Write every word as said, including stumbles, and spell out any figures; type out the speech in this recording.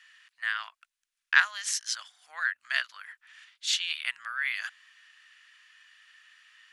Now, Alice is a horrid meddler. She and Maria...